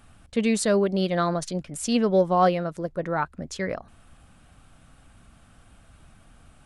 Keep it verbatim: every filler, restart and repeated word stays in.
To do so would need an almost inconceivable volume of liquid rock material.